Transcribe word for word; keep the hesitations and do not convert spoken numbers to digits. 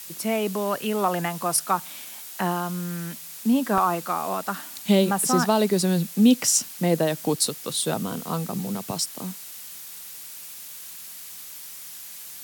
table, illallinen, koska äm, mihinkään aikaa oota? Hei, saan... siis välikysymys, miksi meitä ei ole kutsuttu syömään ankanmunapastaa?